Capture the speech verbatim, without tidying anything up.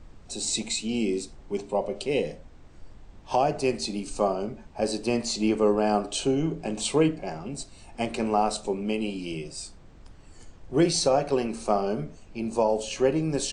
to six years with proper care. High density foam has a density of around two and three pounds and can last for many years. Recycling foam involves shredding the